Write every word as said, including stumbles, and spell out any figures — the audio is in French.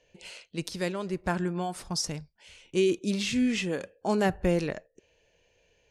l'équivalent des parlements français. Et il juge en appel